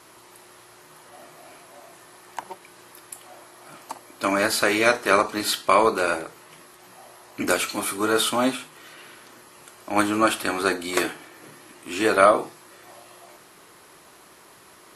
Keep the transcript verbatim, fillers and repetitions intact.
Então essa aí é a tela principal da, das configurações, onde nós temos a guia geral,